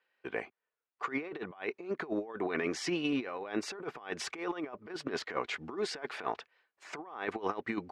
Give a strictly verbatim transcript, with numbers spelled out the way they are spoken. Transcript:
today. Created by Inc award-winning C E O and certified scaling-up business coach Bruce Eckfeldt, Thrive will help you